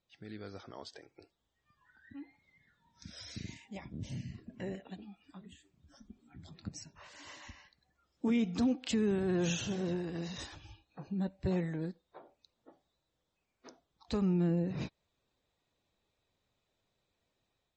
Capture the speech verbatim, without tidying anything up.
Ich mir lieber Sachen ausdenken. Hm? Ja. Euh, oui, donc euh, je m'appelle Tom... Euh,